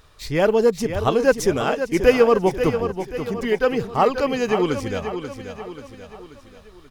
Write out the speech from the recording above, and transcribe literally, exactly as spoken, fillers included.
Share বাজার যে ভালো যাচ্ছে না এটাই আমার বক্তব্য, কিন্তু এটা আমি হালকা মেজাজে বলেছিলাম।